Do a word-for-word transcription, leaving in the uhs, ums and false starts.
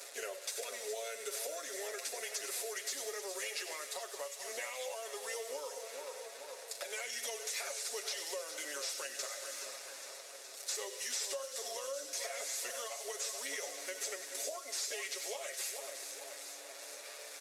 you know, twenty-one to forty-one or twenty-two to forty-two, whatever range you want to talk about, you now are in the real world. And now you go test what you learned in your springtime. So you start to learn, test, figure out what's real. It's an important stage of life.